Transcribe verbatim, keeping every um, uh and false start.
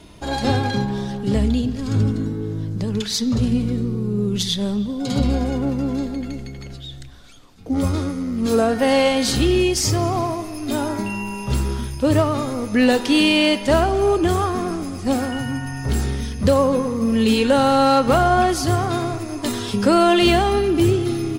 La nina dels meus amors. Quan la vegi sola, prop la quieta onada, doni-li la besada que li envia